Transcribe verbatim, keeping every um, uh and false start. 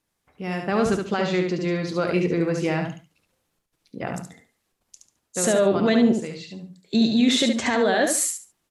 Yeah, that was a pleasure to do as well. It, it was, yeah. Yeah. So when you should tell us